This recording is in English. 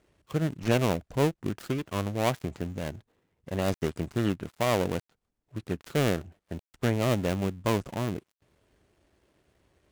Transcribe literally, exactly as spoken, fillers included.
Couldn't General Pope retreat on Washington then, and as they continued to follow us, we could turn and spring on them with both armies?